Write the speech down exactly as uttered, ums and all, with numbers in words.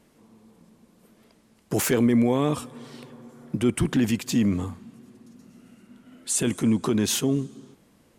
pour faire mémoire de toutes les victimes, celles que nous connaissons